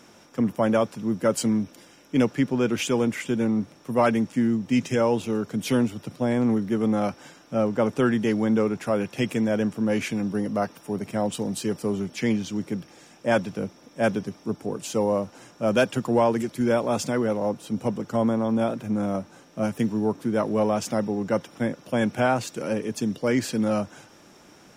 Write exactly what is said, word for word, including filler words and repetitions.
come to find out that we've got some, you know, people that are still interested in providing a few details or concerns with the plan, and we've given a, uh, we've got a thirty-day window to try to take in that information and bring it back before the council and see if those are changes we could add to the add to the report. So uh, uh, that took a while to get through that last night. We had a lot, some public comment on that, and uh, I think we worked through that well last night, but we got the plan, plan passed. Uh, it's in place, and uh,